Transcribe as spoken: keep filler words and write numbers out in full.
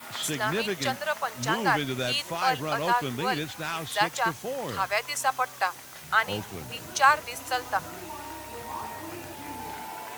significant move into that five-run Oakland lead. It's now six to four. धाव्या दिसा पडटा आणि ती चार दीस चलता.